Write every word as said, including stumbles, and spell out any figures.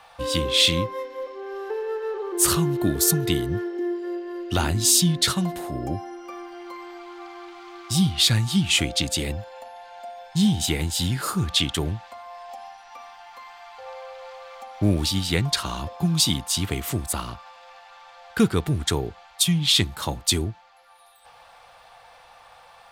吟诗。苍古松林，兰溪菖蒲，一山一水之间，一言一鹤之中。武夷岩茶工艺极为复杂，各个步骤均甚考究。